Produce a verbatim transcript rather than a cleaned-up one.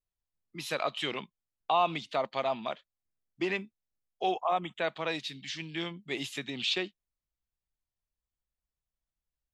Misal atıyorum A miktar param var. Benim o A miktar para için düşündüğüm ve istediğim şey